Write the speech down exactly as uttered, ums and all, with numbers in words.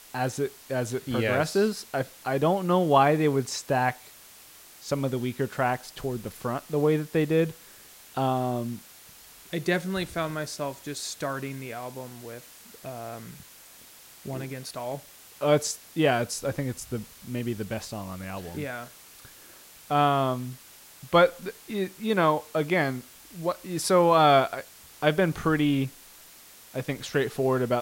as it as it progresses. Yes. I I don't know why they would stack some of the weaker tracks toward the front the way that they did. Um, I definitely found myself just starting the album with um, One Against All. Uh, it's yeah, it's I think it's the maybe the best song on the album. Yeah. Um, but you, you know, again, what so uh, I, I've been pretty, I think, straightforward about